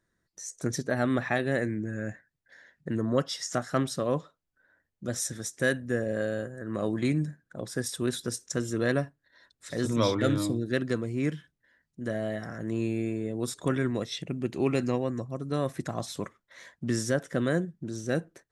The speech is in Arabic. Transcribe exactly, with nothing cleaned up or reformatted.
بس نسيت اهم حاجة، ان ان الماتش الساعة خمسة اه بس في استاد آه، المقاولين او استاد السويس، وده استاد زبالة في استاد عز المقاولين الشمس اه. ومن غير جماهير. ده يعني بص، كل المؤشرات بتقول ان هو النهاردة في تعثر، بالذات كمان بالذات